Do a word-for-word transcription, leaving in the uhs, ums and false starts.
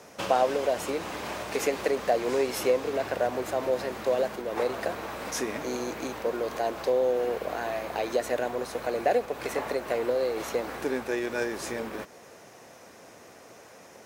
Pablo, Brasil, que es el treinta y uno de diciembre, una carrera muy famosa en toda Latinoamérica. Sí. Y, y por lo tanto ahí ya cerramos nuestro calendario porque es el treinta y uno de diciembre. treinta y uno de diciembre.